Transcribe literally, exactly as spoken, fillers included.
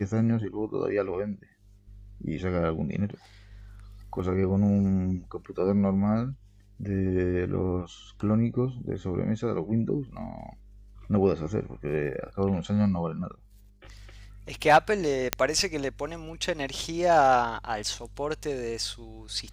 diez años y luego todavía lo vende y saca algún dinero. Cosa que con un computador normal de los clónicos de sobremesa de los Windows no, no puedes hacer, porque al cabo de unos años no vale nada. Es que Apple le parece que le pone mucha energía al soporte de su sistema